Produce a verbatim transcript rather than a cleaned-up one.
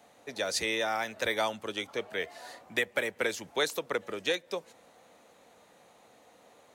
Ya se ha entregado un proyecto de, pre, de prepresupuesto, preproyecto.